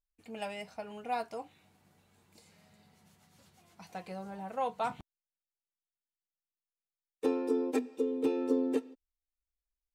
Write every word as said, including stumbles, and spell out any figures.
que me la voy a dejar un rato hasta que doble la ropa.